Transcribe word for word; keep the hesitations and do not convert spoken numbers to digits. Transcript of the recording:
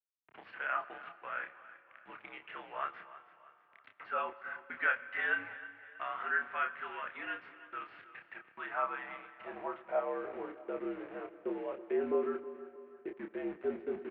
apples by looking at kilowatts. So we've got ten uh, one hundred five kilowatt units. Those typically have a ten horsepower or seven and a half kilowatt fan motor. If you're paying ten cents a